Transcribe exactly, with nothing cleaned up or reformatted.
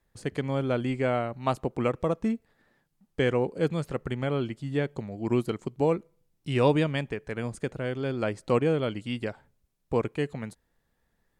Sé que no es la liga más popular para ti, pero es nuestra primera liguilla como gurús del fútbol y obviamente tenemos que traerles la historia de la liguilla. ¿Por qué comenzó?